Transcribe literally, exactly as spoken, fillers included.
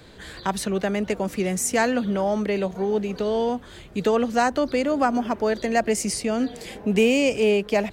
absolutamente confidencial, los nombres, los R U T y todo y todos los datos, pero vamos a poder tener la precisión de eh, que a las